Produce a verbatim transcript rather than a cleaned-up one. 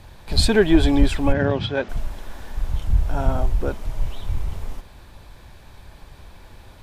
considered using these for my arrow set, uh, but